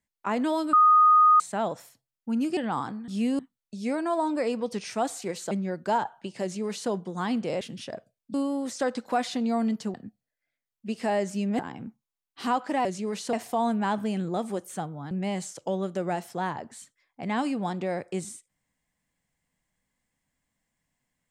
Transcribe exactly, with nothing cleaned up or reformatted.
I no longer myself. When you get it on, you, you're no longer able to trust yourself in your gut because you were so blinded in a relationship. You start to question your own intuition because you missed time. How could I, as you were so fallen madly in love with someone, missed all of the red flags? And now you wonder, is